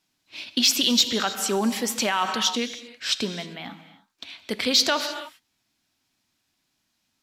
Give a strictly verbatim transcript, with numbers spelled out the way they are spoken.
ist sie Inspiration für das Theaterstück Stimmen mehr. Der Christoph